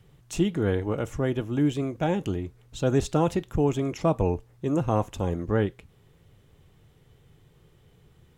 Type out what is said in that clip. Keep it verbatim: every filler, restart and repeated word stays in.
Tigre were afraid of losing badly, so they started causing trouble in the half-time break.